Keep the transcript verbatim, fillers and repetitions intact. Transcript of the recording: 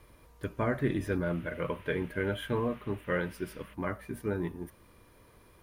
The party is a member of the International Conferences of Marxist-Leninism.